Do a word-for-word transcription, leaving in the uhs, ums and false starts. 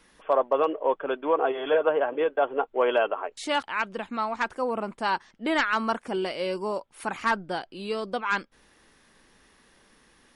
fara badan oo kala duwan ayay leedahay, ahmiyadaasna way leedahay. Sheekh Cabdiraxmaan, waxaad ka warantaa dhinaca marka la eego farxadda iyo dabcan